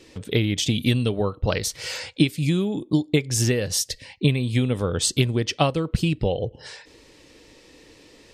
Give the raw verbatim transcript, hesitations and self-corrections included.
of A D H D in the workplace. If you exist in a universe in which other people